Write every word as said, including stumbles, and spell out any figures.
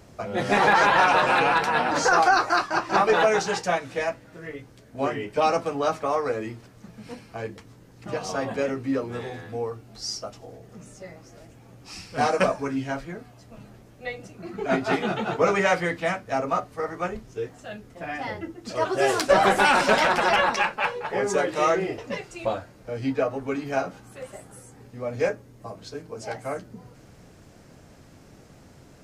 Uh, so, how many players this time, Cap? Three. One Three. Got up and left already. I guess oh. I'd better be a little more subtle. Seriously. Add them up. What do you have here? nineteen. nineteen. What do we have here, Cap? Add them up for everybody. Six. Ten. Ten. Double down. What's that card? Fifteen. Five. Uh, he doubled. What do you have? Six. You want to hit? Obviously. What's yes. that card?